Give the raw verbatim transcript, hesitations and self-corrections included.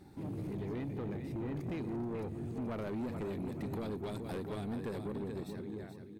En el evento, el accidente, hubo un guardavidas que diagnosticó adecuadamente de acuerdo a lo que sabía.